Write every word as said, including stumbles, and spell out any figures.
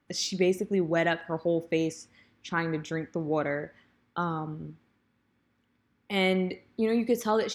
she basically wet up her whole face trying to drink the water. Um, and, you know, you could tell that